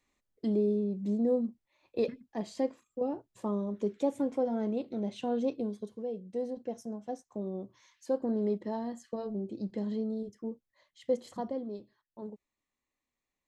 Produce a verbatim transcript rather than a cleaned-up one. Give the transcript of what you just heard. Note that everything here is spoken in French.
Les binômes. Et Mmh. à chaque fois, enfin peut-être quatre cinq fois dans l'année, on a changé et on se retrouvait avec deux autres personnes en face qu'on soit qu'on n'aimait pas, soit on était hyper gênés et tout. Je sais pas si tu te rappelles, mais en gros